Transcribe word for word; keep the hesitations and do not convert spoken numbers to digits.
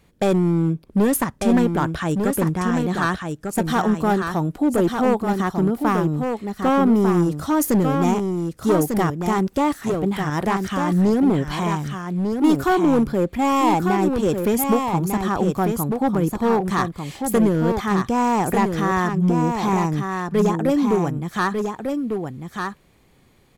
เป็นเนื้อสัตว์ที่ไม่ปลอดภัยก็เป็นได้นะคะสภาองค์กรของผู้บริโภคนะคะคุณผู้ฟังก็มีข้อเสนอแนะเกี่ยวกับการแก้ไขปัญหาราคาเนื้อหมูแพงมีข้อมูลเผยแพร่ในเพจ Facebook ของสภาองค์กรของผู้บริโภคค่ะเสนอทางแก้ราคาหมูแพงระยะเร่งด่วนนะคะระยะเร่งด่วนนะคะ